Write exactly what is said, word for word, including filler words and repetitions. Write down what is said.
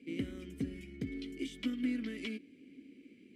Ish pa mirë me i